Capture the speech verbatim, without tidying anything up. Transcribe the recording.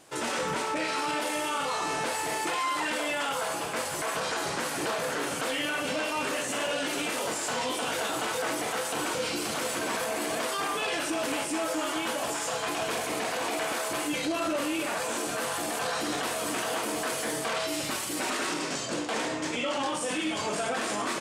Y no vamos a seguir, por si acaso.